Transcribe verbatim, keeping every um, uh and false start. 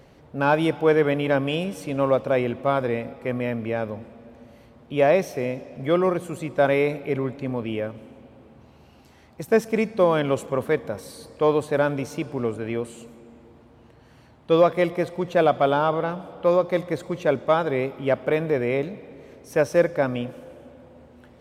Nadie puede venir a mí si no lo atrae el Padre que me ha enviado. Y a ese yo lo resucitaré el último día. Está escrito en los profetas, todos serán discípulos de Dios. Todo aquel que escucha la palabra, todo aquel que escucha al Padre y aprende de Él, se acerca a mí.